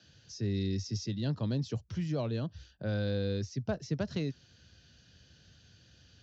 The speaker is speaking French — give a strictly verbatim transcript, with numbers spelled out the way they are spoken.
C'est, c'est ces liens qu'emmènent sur plusieurs liens. Euh, c'est pas, c'est pas très...